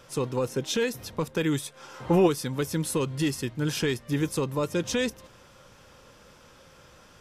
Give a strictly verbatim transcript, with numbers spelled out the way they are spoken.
девятьсот двадцать шесть, повторюсь, восемь восемьсот десять ноль шесть девятьсот двадцать шесть.